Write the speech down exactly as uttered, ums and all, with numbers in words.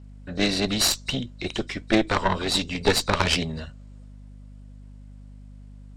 des hélices Π est occupé par un résidu d'asparagine.